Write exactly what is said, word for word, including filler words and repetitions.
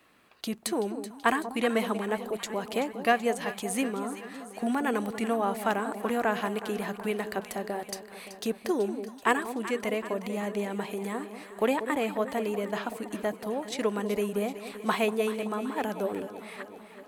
Kiptum arakuire me hamwe na coach wake Gavias Hakizima kumana na mutino wa bara uria urahanikire hakuhi na Kaptagat. Kiptum arabunjite rekodi ya thĩ ya mahenya kuria arehotanĩire thahabu ithatu cirumanĩrĩire mahenya-inĩ ma marathon.